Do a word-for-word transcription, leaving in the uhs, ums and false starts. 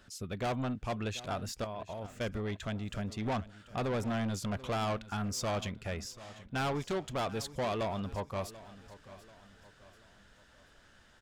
So the government published at the start of February twenty twenty-one, otherwise known as the McLeod and Sargent case. Now, we've talked about this quite a lot on the podcast.